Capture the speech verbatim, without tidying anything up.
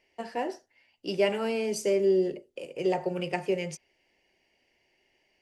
bajas y ya no es el, eh, la comunicación en sí,